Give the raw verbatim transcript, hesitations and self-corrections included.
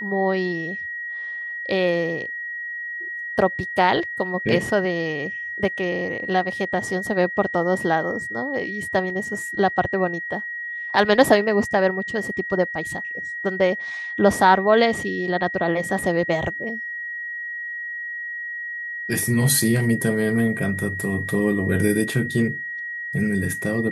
muy eh, tropical, como que Sí. eso de, de que la vegetación se ve por todos lados, ¿no? Y también eso es la parte bonita. Al menos a mí me gusta ver mucho ese tipo de paisajes, donde los árboles y la naturaleza se ve verde. Es, no, sí, a mí también me encanta todo, todo lo verde. De hecho, aquí en, en el estado de